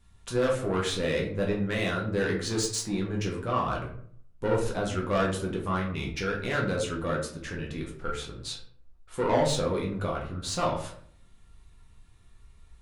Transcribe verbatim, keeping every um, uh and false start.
therefore say that in man there exists the image of God, both as regards the divine nature and as regards the Trinity of persons, for also in God himself